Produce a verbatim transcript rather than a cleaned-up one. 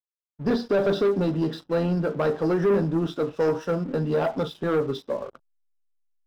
This deficit may be explained by collision-induced absorption in the atmosphere of the star.